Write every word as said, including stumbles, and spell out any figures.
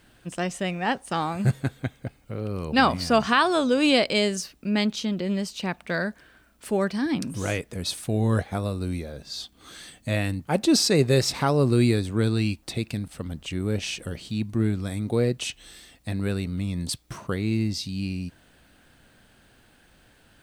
Since I sang that song. oh, no, man. So hallelujah is mentioned in this chapter four times. Right, there's four hallelujahs. And I'd just say this, hallelujah is really taken from a Jewish or Hebrew language and really means praise ye.